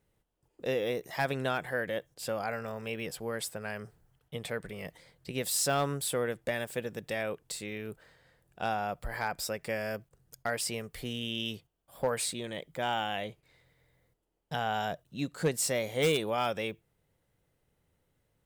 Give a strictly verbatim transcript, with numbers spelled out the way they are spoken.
it, having not heard it, so I don't know, maybe it's worse than I'm interpreting it, to give some sort of benefit of the doubt to uh, perhaps like a R C M P horse unit guy, uh, you could say, hey, wow, they